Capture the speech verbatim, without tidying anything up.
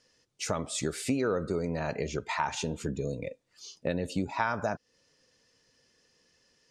trumps your fear of doing that is your passion for doing it. And if you have that